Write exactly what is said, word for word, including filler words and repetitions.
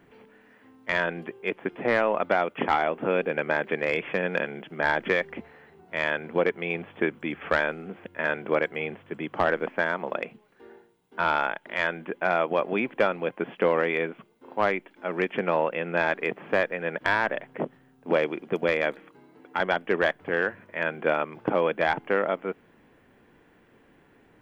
And it's a tale about childhood and imagination and magic and what it means to be friends and what it means to be part of a family. Uh, and uh, what we've done with the story is quite original in that it's set in an attic. The way we, the way I've, I'm a director and um, co-adapter of the